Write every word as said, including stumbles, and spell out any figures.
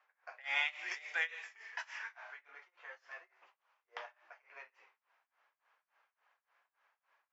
Pretty good looking, charismatic. Yeah, I can do anything.